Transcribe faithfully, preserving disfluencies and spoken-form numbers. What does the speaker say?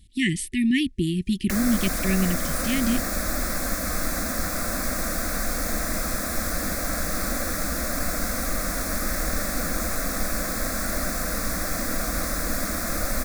Yes, there might be if he could only get strong enough to stand it.